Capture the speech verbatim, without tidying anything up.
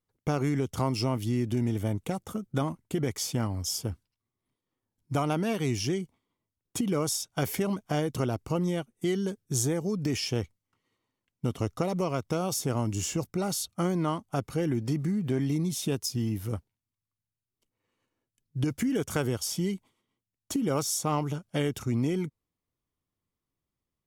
paru le trente janvier deux mille vingt-quatre dans Québec Science. Dans la mer Égée, Tylos affirme être la première île zéro déchet. Notre collaborateur s'est rendu sur place un an après le début de l'initiative. Depuis le traversier, Tylos semble être une île